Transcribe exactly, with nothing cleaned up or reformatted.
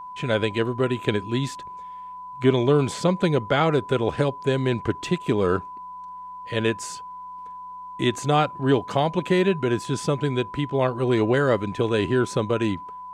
I think everybody can at least going to learn something about it that'll help them in particular. And it's it's not real complicated, but it's just something that people aren't really aware of until they hear somebody